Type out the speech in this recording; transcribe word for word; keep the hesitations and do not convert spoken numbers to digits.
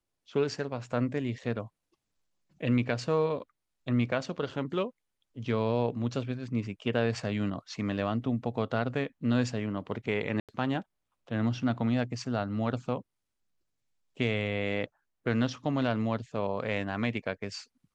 suele ser bastante ligero. En mi caso, en mi caso, por ejemplo, yo muchas veces ni siquiera desayuno. Si me levanto un poco tarde, no desayuno, porque en España tenemos una comida que es el almuerzo, que, pero no es como el almuerzo en América, que es